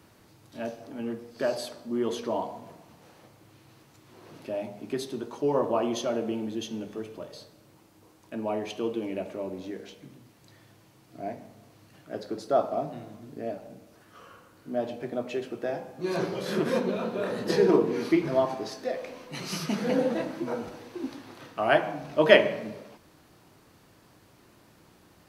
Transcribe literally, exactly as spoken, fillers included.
That, I mean, that's real strong. Okay? It gets to the core of why you started being a musician in the first place and why you're still doing it after all these years. All right? That's good stuff, huh? Mm-hmm. Yeah. Imagine picking up chicks with that. Yeah. Dude, you're beating them off with a stick. All right? Okay.